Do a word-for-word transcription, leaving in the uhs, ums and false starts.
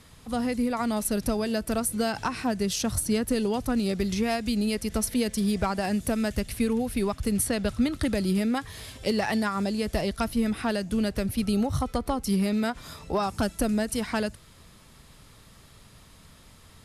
هذه العناصر تولت رصد أحد الشخصيات الوطنية بالجهة بنية تصفيته بعد أن تم تكفيره في وقت سابق من قبلهم، إلا أن عملية إيقافهم حالت دون تنفيذ مخططاتهم، وقد تمت حالة